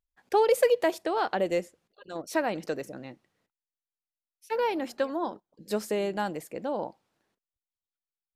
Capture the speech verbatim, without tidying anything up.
通り過ぎた人はあれです。あの、社外の人ですよね。社外の人も女性なんですけど、